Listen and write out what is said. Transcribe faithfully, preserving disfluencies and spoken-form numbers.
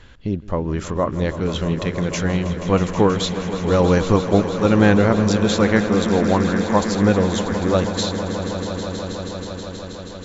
He'd probably forgotten the echoes when he'd taken the train, but of course, railway folk won't let a man who happens to dislike echoes go wandering across the meadows where he likes.